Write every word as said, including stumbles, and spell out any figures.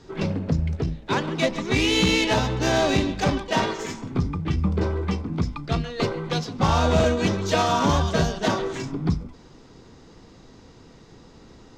and get rid of the income tax. Come let us power with your